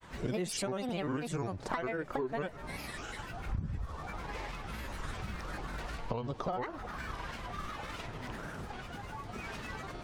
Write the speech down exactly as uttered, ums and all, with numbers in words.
It is showing the original Tiger Corvette on the car.